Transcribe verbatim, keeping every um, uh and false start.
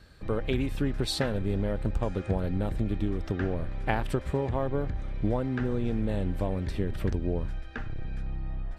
eighty-three percent of the American public wanted nothing to do with the war. After Pearl Harbor, one million men volunteered for the war.